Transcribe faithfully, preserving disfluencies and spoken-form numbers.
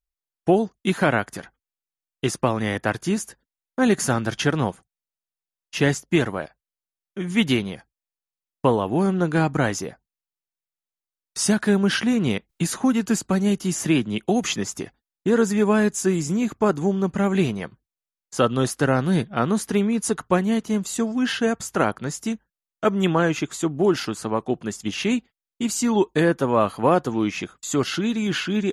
Пол и характер. Исполняет артист Александр Чернов. Часть первая. Введение. Половое многообразие. Всякое мышление исходит из понятий средней общности и развивается из них по двум направлениям. С одной стороны, оно стремится к понятиям все высшей абстрактности, обнимающих все большую совокупность вещей и в силу этого охватывающих все шире и шире